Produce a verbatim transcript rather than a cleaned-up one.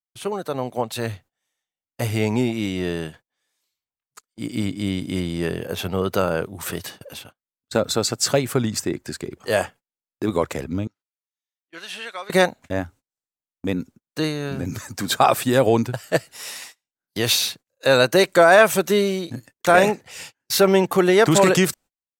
personligt, der er nogen grund til at hænge i, øh, i, i, i, i øh, altså noget, der er ufedt. Altså. Så, så, så tre forliste ægteskaber? Ja. Det vil vi godt kalde dem, ikke? Jo, det synes jeg godt, vi kan. Ja. Men, det, øh... men du tager fjerde runde. Yes. Eller det gør jeg, fordi der er ja. en, som min kollega... Du skal Paul... gifte